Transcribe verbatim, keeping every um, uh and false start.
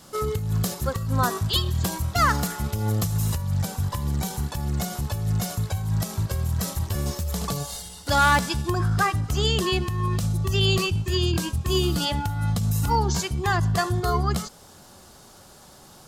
Посмотрите так. В садик мы ходили, тили, тили, тили, кушать нас там научили.